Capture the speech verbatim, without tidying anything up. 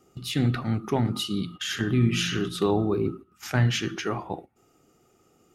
敬腾撞击使律使则为藩士之后。